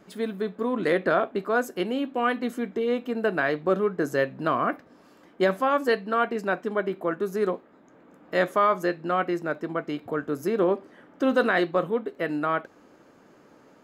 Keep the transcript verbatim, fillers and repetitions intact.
which will be proved later, because any point if you take in the neighborhood z naught, f of z naught is nothing but equal to zero. F of z naught is nothing but equal to zero through the neighborhood n naught.